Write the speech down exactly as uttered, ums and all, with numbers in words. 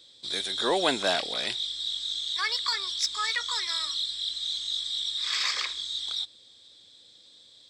There's a girl went that way.